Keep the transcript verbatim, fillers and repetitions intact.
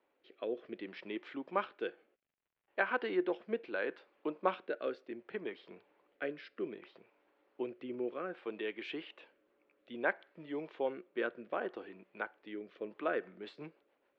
ich auch mit dem Schneepflug machte. Er hatte jedoch Mitleid und machte aus dem Pimmelchen ein Stummelchen. Und die Moral von der Geschichte: Die nackten Jungfern werden weiterhin nackte Jungfern bleiben müssen,